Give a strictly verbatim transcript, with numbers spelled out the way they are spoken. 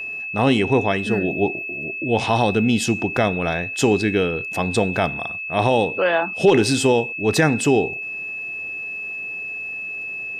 然后也会怀疑说我、嗯、我我我好好的秘书不干，我来做这个房仲干嘛？然后对啊，或者是说我这样做